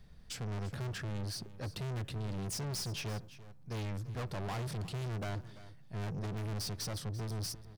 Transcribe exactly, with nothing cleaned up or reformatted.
from other countries obtain their Canadian citizenship. They've built a life in Canada, and they've been a successful business